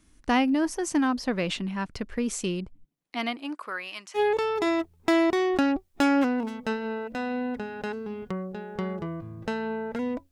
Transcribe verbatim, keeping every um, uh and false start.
Diagnosis and observation have to precede, and an inquiry into